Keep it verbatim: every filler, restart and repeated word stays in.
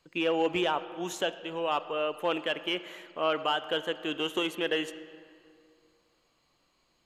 कि वो भी आप पूछ सकते हो, आप फ़ोन करके और बात कर सकते हो। दोस्तों इसमें रजिस्टर